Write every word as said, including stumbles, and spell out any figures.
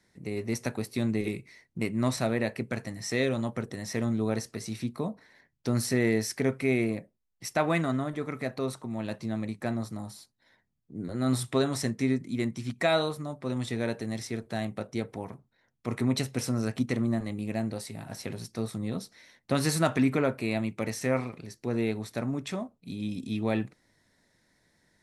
de, de esta cuestión de, de no saber a qué pertenecer o no pertenecer a un lugar específico. Entonces, creo que está bueno, ¿no? Yo creo que a todos como latinoamericanos nos, no no nos podemos sentir identificados, ¿no? Podemos llegar a tener cierta empatía por, porque muchas personas de aquí terminan emigrando hacia, hacia los Estados Unidos. Entonces, es una película que a mi parecer les puede gustar mucho y igual